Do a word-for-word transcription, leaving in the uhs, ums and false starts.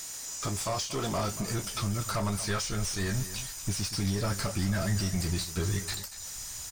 Vom Fahrstuhl im alten Elbtunnel kann man sehr schön sehen, wie sich zu jeder Kabine ein Gegengewicht bewegt.